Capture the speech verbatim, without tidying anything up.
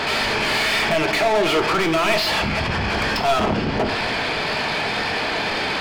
And the colors are pretty nice. Um,